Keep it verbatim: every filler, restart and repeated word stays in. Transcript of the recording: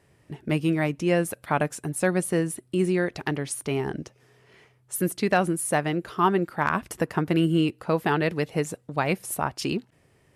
making your ideas, products, and services easier to understand. Since two thousand seven, Common Craft, the company he co-founded with his wife, Sachi,